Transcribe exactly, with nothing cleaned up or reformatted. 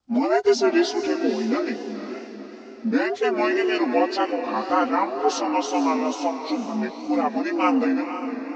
मलाई त्यसरी रिस उठेको होइन नि। ब्याङ्कले मैले मेरो बच्चाको खाता राम्रोसँग सम्हाल्न सक्छु भन्ने कुरा पनि मान्दैन।